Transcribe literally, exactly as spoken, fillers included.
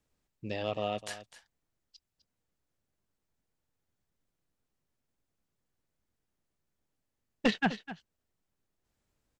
de verdad.